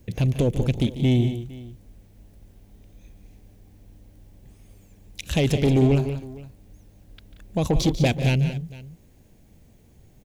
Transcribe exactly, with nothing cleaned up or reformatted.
ทำตัวปกติดีใครจะไปรู้ล่ะว่าเขาคิดแบบนั้น